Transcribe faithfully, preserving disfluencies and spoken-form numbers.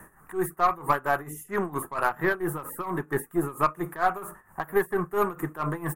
que o Estado vai dar estímulos para a realização de pesquisas aplicadas, acrescentando que também